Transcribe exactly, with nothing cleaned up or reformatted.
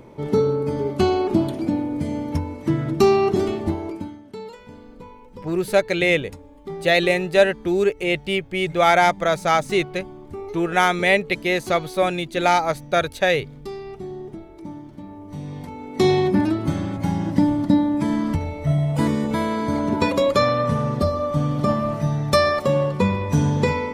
पुरुषक लेल, challenger tour ATP द्वारा प्रशासित टूर्नामेंट के सबसँ निचला स्तर छै।